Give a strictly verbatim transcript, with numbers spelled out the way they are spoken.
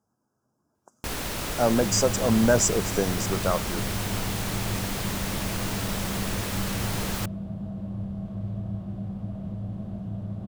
I'll make such a mess of things without you.